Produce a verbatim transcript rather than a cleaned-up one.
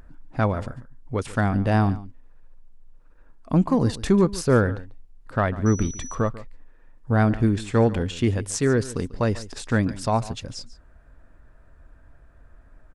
however, was frowned down. "Uncle is too absurd," cried Ruby to Crook, round whose shoulders she had seriously placed a string of sausages.